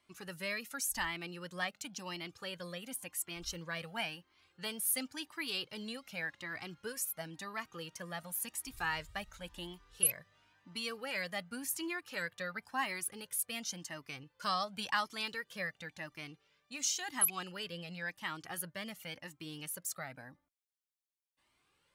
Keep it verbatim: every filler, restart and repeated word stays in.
for the very first time and you would like to join and play the latest expansion right away, then simply create a new character and boost them directly to level sixty-five by clicking here. Be aware that boosting your character requires an expansion token, called the Outlander Character Token. You should have one waiting in your account as a benefit of being a subscriber.